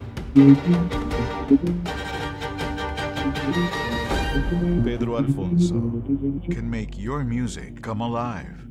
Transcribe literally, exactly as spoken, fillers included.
Pedro Alfonso can make your music come alive.